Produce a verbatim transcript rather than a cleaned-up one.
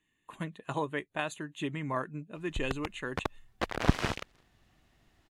going to elevate Pastor Jimmy Martin of the Jesuit Church